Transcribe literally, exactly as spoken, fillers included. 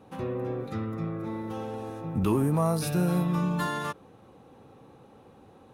duymazdım.